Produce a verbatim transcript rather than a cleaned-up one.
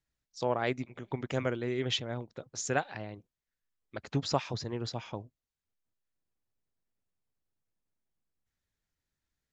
صور عادي، ممكن يكون بكاميرا اللي هي ايه ماشيه معاهم بتاع، بس لا يعني مكتوب صح وسيناريو صح و...